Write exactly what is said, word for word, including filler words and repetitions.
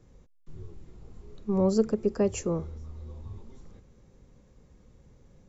музыка пикачу